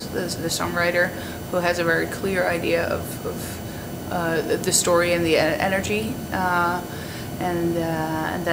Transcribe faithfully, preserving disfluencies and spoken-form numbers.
The, the songwriter who has a very clear idea of, of uh, the story and the energy, uh, and, uh, and that